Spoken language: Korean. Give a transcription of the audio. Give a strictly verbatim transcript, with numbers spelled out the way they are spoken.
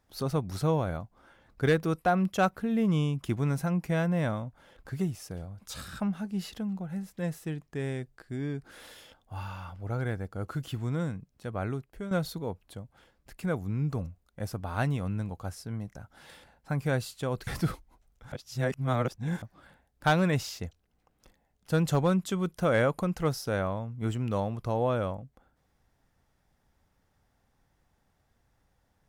없어서 무서워요. 그래도 땀 쫙 흘리니 기분은 상쾌하네요. 그게 있어요. 참 하기 싫은 걸 해냈을 때 그, 와, 뭐라 그래야 될까요? 그 기분은 진짜 말로 표현할 수가 없죠. 특히나 운동에서 많이 얻는 것 같습니다. 상쾌하시죠? 어떻게도. 강은혜 씨. 전 저번 주부터 에어컨 틀었어요. 요즘 너무 더워요.